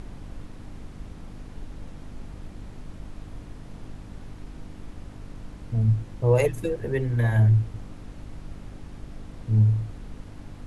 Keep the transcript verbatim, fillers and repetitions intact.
مم. هو ايه الفرق بين آه، مم.